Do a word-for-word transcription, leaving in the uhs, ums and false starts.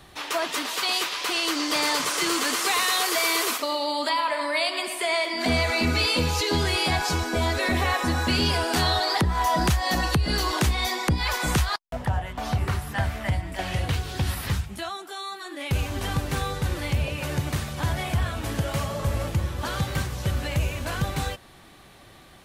What you think? He knelt to the ground and pulled out a ring and said, marry me, Juliet, you never have to be alone. I love you and that's all. Gotta choose nothing to lose. Don't call my name, don't call my name, Alejandro. I'm not your babe, I'm like